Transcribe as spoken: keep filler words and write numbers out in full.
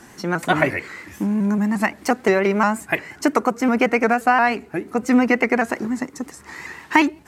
しますね。はいはい、うん、ごめんなさい、ちょっと寄ります、はい、ちょっとこっち向けてください、はい、こっち向けてください、ごめんなさい、ちょっとはい、